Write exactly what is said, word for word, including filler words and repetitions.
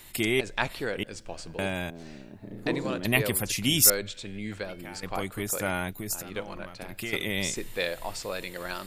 che as accurate as possible. Eh, e neanche facilissimo poi questa, questa uh, norma, perché eh,